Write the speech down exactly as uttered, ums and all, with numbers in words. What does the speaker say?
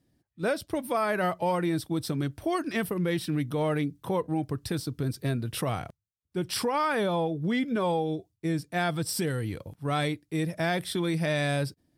Let's provide our audience with some important information regarding courtroom participants and the trial. The trial, we know, is adversarial, right? It actually has